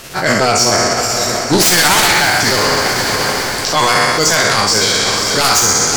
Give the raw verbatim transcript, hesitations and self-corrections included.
I got God's life. Who said I have to go? Alright, let's have a conversation. God said